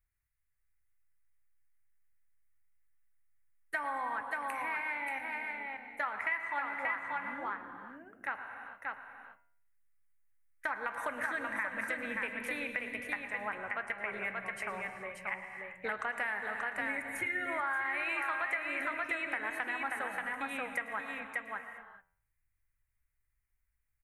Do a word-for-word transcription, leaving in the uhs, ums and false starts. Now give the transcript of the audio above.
จอดจอดแค่จอดแค่คอนแค่คอนหวานกับกับจอดรับคนขึ้นค่ะมันจะมีเด็กที่เป็นเด็กต่างจังหวัดแล้วก็จะไปเรียนก็จะไปเรียนเลยค่ะแล้วก็จะแล้วก็จะชื่อไว้เขาก็จะมีเขาก็จะมีแต่ละคณะมาส่งคณะมาส่งจังหวัดจังหวัด